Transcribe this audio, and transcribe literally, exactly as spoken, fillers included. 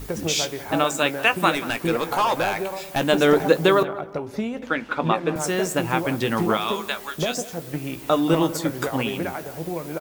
And I was like, that's not even that good of a callback. And then there, there were different comeuppances that happened in a row that were just a little too clean.